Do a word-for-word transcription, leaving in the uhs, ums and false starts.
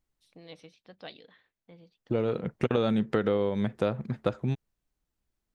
Necesito tu ayuda. Necesito. Claro, claro, Dani, pero me estás, me estás como